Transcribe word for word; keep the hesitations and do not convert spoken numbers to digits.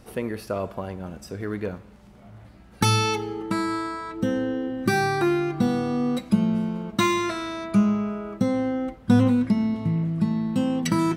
fingerstyle playing on it. So here we go.